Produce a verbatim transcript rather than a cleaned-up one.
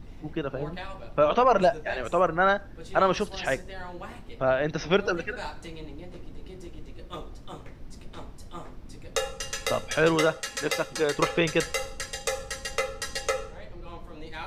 وكده فاهم. فيعتبر لا يعني يعتبر ان انا انا ما شفتش حاجه. فانت سافرت قبل كده؟ طب حلو ده، نفسك تروح فين كده؟